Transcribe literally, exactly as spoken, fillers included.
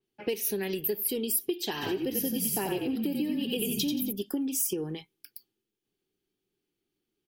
Personalizzazioni speciali per soddisfare ulteriori esigenze di connessione.